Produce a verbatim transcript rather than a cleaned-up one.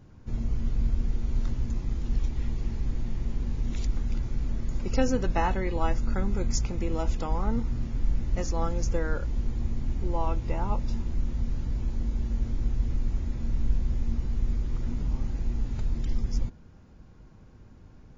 Because of the battery life, Chromebooks can be left on as long as they're logged out.